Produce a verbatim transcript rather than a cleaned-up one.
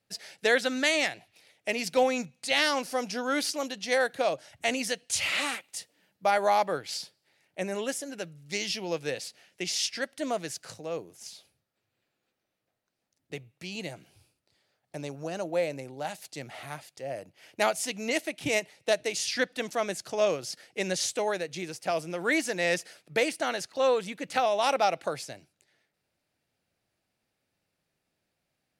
there's a man, and he's going down from Jerusalem to Jericho, and he's attacked by robbers. And then listen to the visual of this. They stripped him of his clothes. They beat him. And they went away and they left him half dead. Now, it's significant that they stripped him from his clothes in the story that Jesus tells. And the reason is, based on his clothes, you could tell a lot about a person.